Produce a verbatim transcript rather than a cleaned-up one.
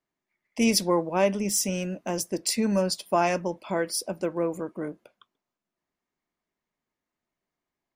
These were widely seen as the two most viable parts of the rover group.